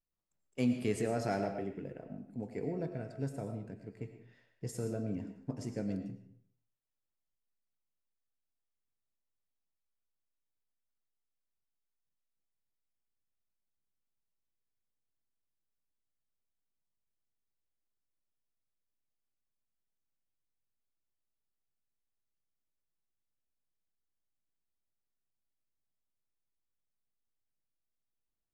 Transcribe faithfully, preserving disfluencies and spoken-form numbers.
¿En qué se basaba la película? Era como que, oh, la carátula está bonita, creo que esta es la mía, básicamente.